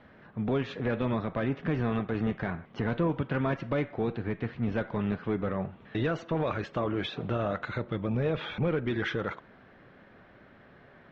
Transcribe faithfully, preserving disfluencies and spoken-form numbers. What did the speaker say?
Больш вядомага палітыка Зенона Пазняка. Ці гатовы падтрымаць байкот гэтых незаконных выбараў? Я з павагай стаўлюся да ка ха пэ бэ эн эф. Мы рабілі шэраг